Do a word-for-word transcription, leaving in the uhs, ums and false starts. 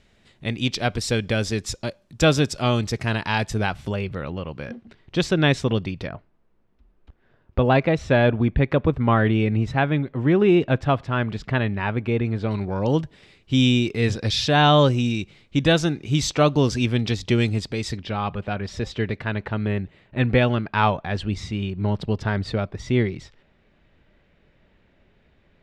and each episode does its uh, does its own to kind of add to that flavor a little bit. Just a nice little detail. But like I said, we pick up with Marty, and he's having really a tough time just kind of navigating his own world. He is a shell. He he doesn't he struggles even just doing his basic job without his sister to kind of come in and bail him out, as we see multiple times throughout the series.